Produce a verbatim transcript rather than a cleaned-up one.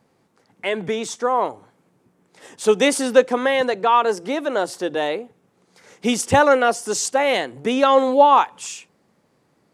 and be strong. So this is the command that God has given us today. He's telling us to stand, be on watch.